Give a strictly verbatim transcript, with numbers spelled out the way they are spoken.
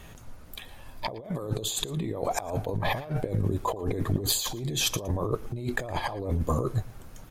However, the studio album had been recorded with Swedish drummer Nika Hellenberg.